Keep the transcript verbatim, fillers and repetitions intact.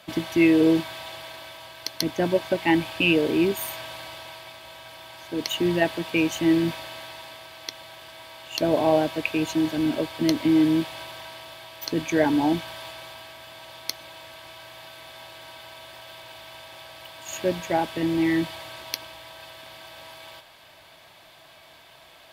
to do, I double click on Haley's. So choose application, show all applications. I'm going to open it in the Dremel. Should drop in there.